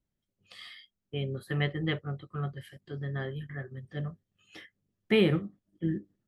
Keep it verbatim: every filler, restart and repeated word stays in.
Eh, no se meten de pronto con los defectos de nadie, realmente no. Pero l-